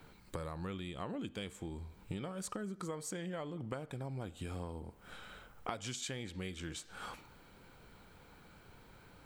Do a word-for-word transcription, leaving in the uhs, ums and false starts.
But I'm really, I'm really thankful. You know, it's crazy because I'm sitting here, I look back and I'm like, yo, I just changed majors.